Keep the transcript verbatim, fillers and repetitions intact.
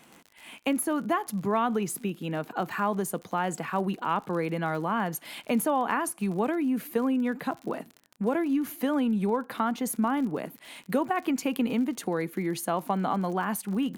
And so that's broadly speaking of, of how this applies to how we operate in our lives. And so I'll ask you, what are you filling your cup with? What are you filling your conscious mind with? Go back and take an inventory for yourself on the on the last week.